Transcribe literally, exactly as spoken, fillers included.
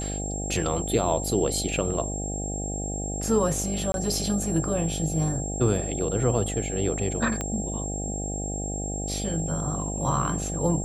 只能要自我牺牲了。自我牺牲就牺牲自己的个人时间。对，有的时候确实有这种情况。是的，哇塞，我